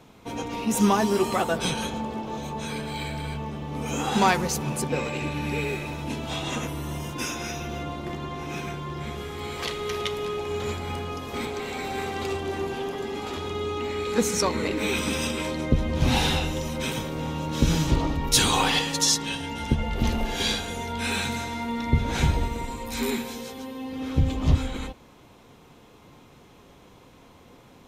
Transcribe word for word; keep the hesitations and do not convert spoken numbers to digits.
He's my little brother. My responsibility. This is on me. Do it.